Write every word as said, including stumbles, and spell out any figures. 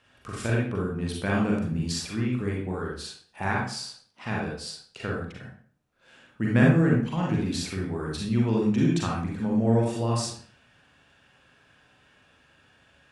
Prophetic burden is bound up in these three great words: acts, habits, character. Remember and ponder these three words, and you will in due time become a moral philosopher.